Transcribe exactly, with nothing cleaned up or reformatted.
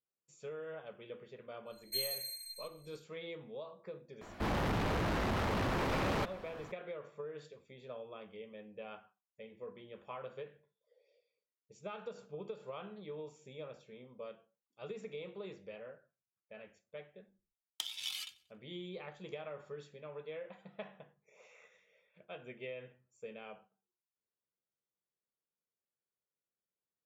Sir, I really appreciate it, man. Once again, welcome to the stream. Welcome to the stream. Oh, man, this gotta be our first official online game, and uh, thank you for being a part of it. It's not the smoothest run you will see on a stream, but at least the gameplay is better than expected. And we actually got our first win over there. Once again, sign up.